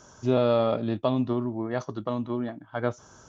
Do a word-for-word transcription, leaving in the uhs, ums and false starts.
للبالون دور وياخد البالون دور، يعني حاجة